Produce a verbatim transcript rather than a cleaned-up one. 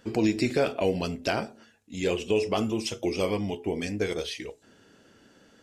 La política augmentà i els dos bàndols s'acusaven mútuament d'agressió.